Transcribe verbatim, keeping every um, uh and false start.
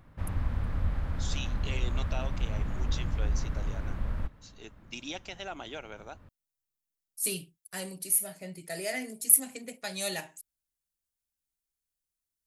Sí, he notado que hay mucha influencia italiana. Eh, diría que es de la mayor, ¿verdad? Sí, hay muchísima gente italiana y muchísima gente española.